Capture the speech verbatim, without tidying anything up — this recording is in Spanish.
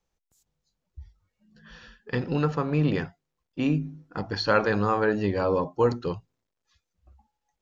en una familia y, a pesar de no haber llegado a puerto